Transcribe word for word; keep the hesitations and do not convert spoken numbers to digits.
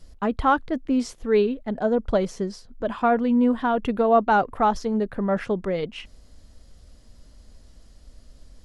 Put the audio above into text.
I talked at these three and other places, but hardly knew how to go about crossing the commercial bridge.